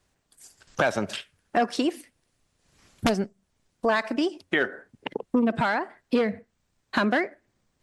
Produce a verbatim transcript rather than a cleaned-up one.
Present. O'Keefe. Present. Blackaby. Here. Unapara. Here. Humbert.